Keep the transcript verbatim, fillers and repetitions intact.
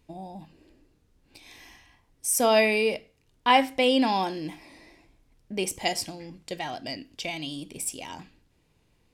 more. So I've been on this personal development journey this year,